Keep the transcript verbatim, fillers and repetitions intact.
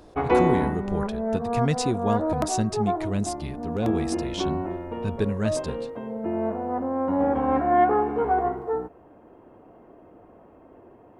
A courier reported that the Committee of Welcome sent to meet Kerensky at the railway station had been arrested.